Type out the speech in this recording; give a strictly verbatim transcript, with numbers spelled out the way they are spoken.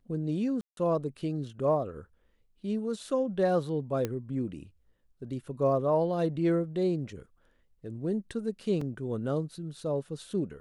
When the youth saw the king's daughter, he was so dazzled by her beauty that he forgot all idea of danger, and went to the king to announce himself a suitor.